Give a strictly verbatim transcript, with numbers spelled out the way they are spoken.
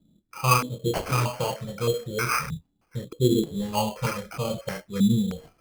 Part of this contract negotiation included a long-term contract renewal.